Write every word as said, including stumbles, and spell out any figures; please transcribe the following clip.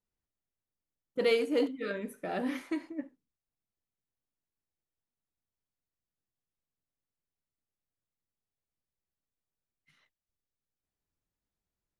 Três regiões, cara.